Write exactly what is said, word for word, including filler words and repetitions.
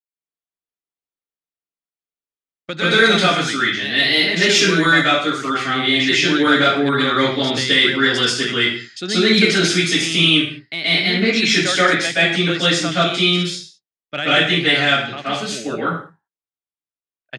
But they're, but they're in the toughest region, and, and they shouldn't worry about their first round games. They shouldn't worry about Oregon or Oklahoma State realistically. So then, so then you get to the Sweet sixteen, and, and maybe you should start expecting to play some tough teams. But I, but I think they have the toughest four.